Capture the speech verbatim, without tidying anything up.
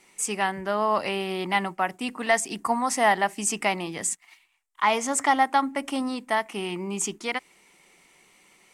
investigando eh, nanopartículas y cómo se da la física en ellas. A esa escala tan pequeñita que ni siquiera